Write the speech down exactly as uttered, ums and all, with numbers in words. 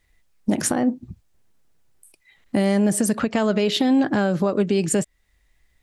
Next slide. And this is a quick elevation of what would be existing.